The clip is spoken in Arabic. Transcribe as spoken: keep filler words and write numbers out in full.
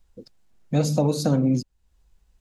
يا اسطى بص، انا بالنسبه